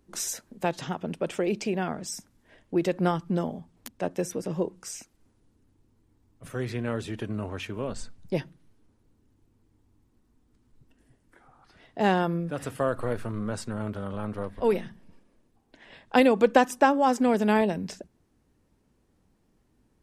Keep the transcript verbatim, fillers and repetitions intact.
that happened, but for eighteen hours we did not know that this was a hoax. For eighteen hours you didn't know where she was? Yeah. Um, that's a far cry from messing around in a Land Rover. Oh yeah, I know, but that's that was Northern Ireland.